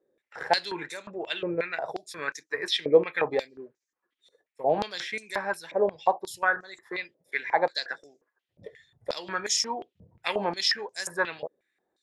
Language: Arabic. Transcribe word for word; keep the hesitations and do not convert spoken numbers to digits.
خدوا اللي جنبه وقال له ان انا اخوك فما تبتئسش من اللي هم كانوا بيعملوه. فهم ماشيين جهز رحالهم وحط صواع الملك فين؟ في الحاجه بتاعت اخوه. فاول ما مشوا اول ما مشوا اذن